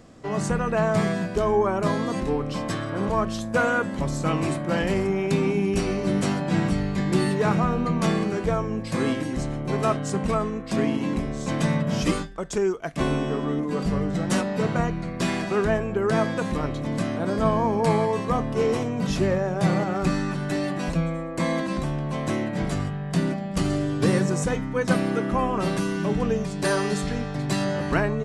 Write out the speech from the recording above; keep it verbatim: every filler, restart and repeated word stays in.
We'll settle down, go out on the porch and watch the possums play. Give me a home among the gum trees with lots of plum trees. Sheep or two, a kangaroo, a closing out the back, veranda out the front, and an old rocking chair. There's a Safeways up the corner, a Woolies down the street, a brand new